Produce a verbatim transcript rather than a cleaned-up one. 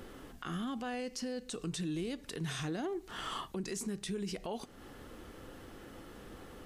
arbeitet und lebt in Halle und ist natürlich auch